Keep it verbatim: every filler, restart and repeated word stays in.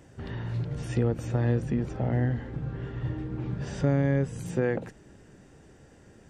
Let's see what size these are. Size six.